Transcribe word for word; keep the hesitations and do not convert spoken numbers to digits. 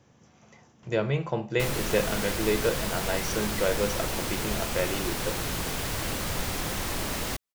Their main complaint is that unregulated and unlicensed drivers are competing unfairly with them.